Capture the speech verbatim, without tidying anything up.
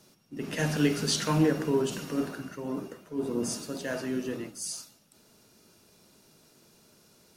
The Catholics strongly opposed birth control proposals such as eugenics.